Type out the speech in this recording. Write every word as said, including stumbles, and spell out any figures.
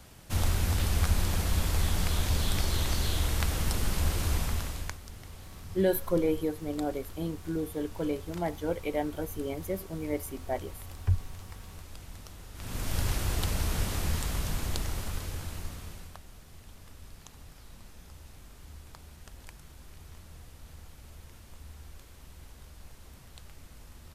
Los colegios menores e incluso el colegio mayor eran residencias universitarias.